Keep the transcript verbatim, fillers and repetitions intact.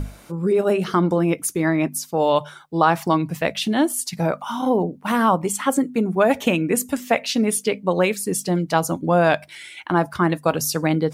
really humbling experience for lifelong perfectionists to go, oh, wow, this hasn't been working. This perfectionistic belief system doesn't work. And I've kind of got to surrender